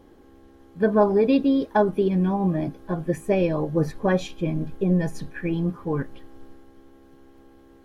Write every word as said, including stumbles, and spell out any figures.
The validity of the annulment of the sale was questioned in the Supreme Court.